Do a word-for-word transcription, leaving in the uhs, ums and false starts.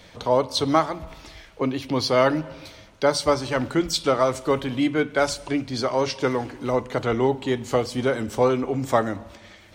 vertraut zu machen. Und ich muss sagen, das, was ich am Künstler Ralf Gotte liebe, das bringt diese Ausstellung laut Katalog jedenfalls wieder im vollen Umfang